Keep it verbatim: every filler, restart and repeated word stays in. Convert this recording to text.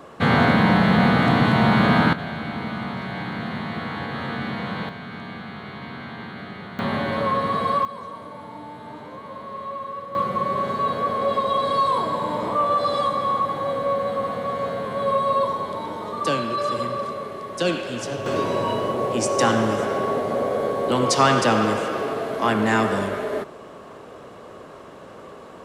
Don't look for him. Don't, Peter. He's done with. Long time done with. I'm now, though.